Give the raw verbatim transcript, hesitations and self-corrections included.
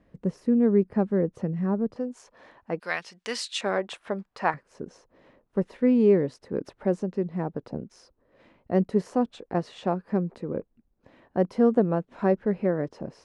The sooner recover its inhabitants, I grant a discharge from taxes for three years to its present inhabitants, and to such as shall come to it, until the month Hyperheretus,